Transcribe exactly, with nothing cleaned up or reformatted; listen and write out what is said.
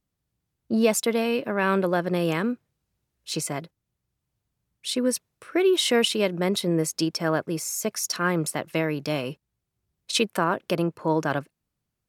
"Yesterday, around eleven a.m., she said. She was pretty sure she had mentioned this detail at least six times that very day. She'd thought getting pulled out of